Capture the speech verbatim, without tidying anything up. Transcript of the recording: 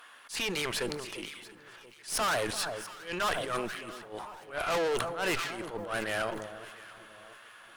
Senior sensitive. Besides, we're not young people, we're old, married people by now.